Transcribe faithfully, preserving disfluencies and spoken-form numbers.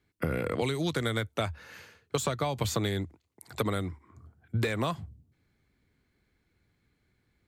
oli uutinen, että jossain kaupassa niin tämmöinen Dena,